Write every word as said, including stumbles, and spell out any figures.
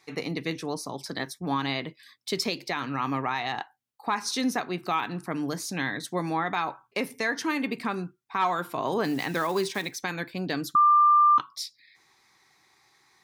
the individual sultanates wanted to take down Rama Raya. Questions that we've gotten from listeners were more about if they're trying to become powerful and, and they're always trying to expand their kingdoms, not.